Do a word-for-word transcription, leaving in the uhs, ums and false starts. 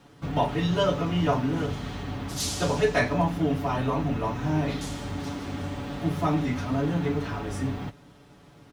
บอกให้เลิกก็ไม่ยอมเลิกจะบอกให้แต่งก็มาฟูมไฟร้องผมร้องไห้กูฟังกี่ครั้งแล้วเรื่องนี้กูถามเลยสิ